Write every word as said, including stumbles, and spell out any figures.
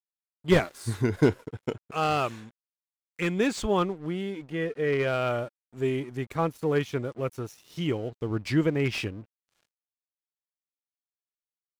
Yes. um, in this one, we get a uh, the the constellation that lets us heal, the rejuvenation.